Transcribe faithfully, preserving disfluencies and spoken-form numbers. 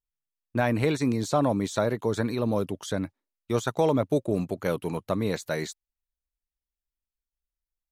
Näin Helsingin Sanomissa erikoisen ilmoituksen, jossa kolme pukuun pukeutunutta miestä istui.